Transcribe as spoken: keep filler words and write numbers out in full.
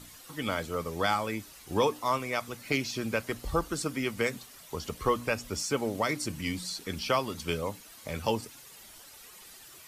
organizer of the rally wrote on the application that the purpose of the event was to protest the civil rights abuse in Charlottesville and host